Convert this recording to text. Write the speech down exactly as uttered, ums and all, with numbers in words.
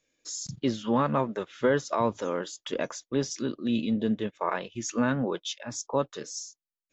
This is one of the first authors to explicitly identify his language as Scottish.